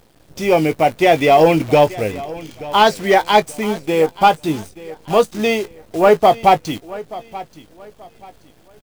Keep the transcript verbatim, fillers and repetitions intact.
wamepatia their own girlfriend. As we are asking the parties, mostly Wiper Party,